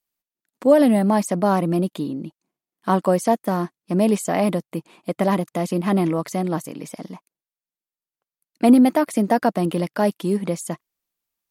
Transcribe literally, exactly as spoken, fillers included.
Puolen yön maissa baari meni kiinni. Alkoi sataa ja Melissa ehdotti, että lähdettäisiin hänen luokseen lasilliselle. Menimme taksin takapenkille kaikki yhdessä